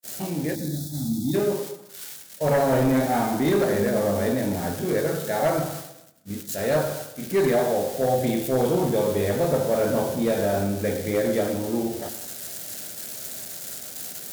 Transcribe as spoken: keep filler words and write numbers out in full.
Gitu. Ambil orang lain yang ambil, akhirnya orang lain yang maju. Akhirnya sekarang saya pikir ya Oppo, Vivo itu jauh lebih hebat daripada Nokia dan BlackBerry yang dulu